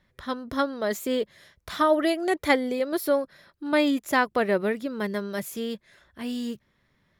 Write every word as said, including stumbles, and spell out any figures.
ꯐꯝꯐꯝ ꯑꯁꯤ ꯊꯥꯎꯔꯦꯛꯅ ꯊꯜꯂꯤ ꯑꯃꯁꯨꯡ ꯃꯩ ꯆꯥꯛꯄ ꯔꯕꯔꯒꯤ ꯃꯅꯝ ꯑꯁꯤ ꯑꯩ